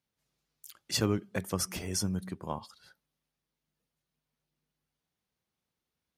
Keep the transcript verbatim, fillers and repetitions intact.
Ich habe etwas Käse mitgebracht.